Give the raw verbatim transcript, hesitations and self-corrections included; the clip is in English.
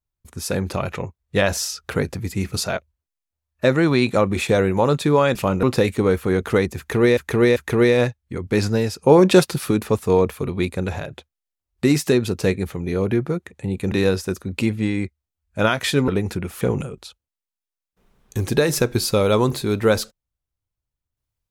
of the same title. Yes, creativity for sale. Every week I'll be sharing one or two I find a takeaway for your creative career, career, career, your business, or just a food for thought for the weekend ahead. These tips are taken from the audiobook, and you can do ideas that could give you an actionable link to the show notes. In today's episode, I want to address